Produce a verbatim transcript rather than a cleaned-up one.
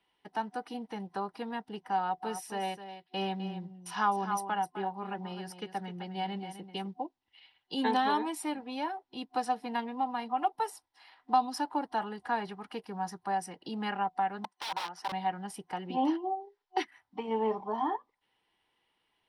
tanto que intentó que me aplicaba pues eh, em, jabones para piojos, remedios que también vendían en ese tiempo y nada Ajá. me servía y pues al final mi mamá dijo, no, pues vamos a cortarle el cabello porque qué más se puede hacer y me raparon toda, o sea, me dejaron así calvita. ¿Qué? ¿De verdad?